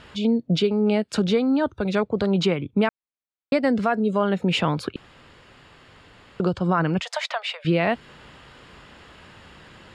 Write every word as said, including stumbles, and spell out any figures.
godzin dziennie, codziennie od poniedziałku do niedzieli. Miałam jeden, dwa dni wolne w miesiącu. Przygotowanym, znaczy coś tam się wie,